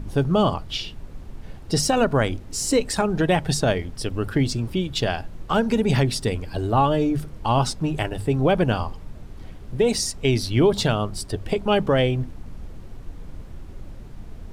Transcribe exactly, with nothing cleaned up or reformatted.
of March. To celebrate six hundred episodes of Recruiting Future, I'm going to be hosting a live Ask Me Anything webinar. This is your chance to pick my brain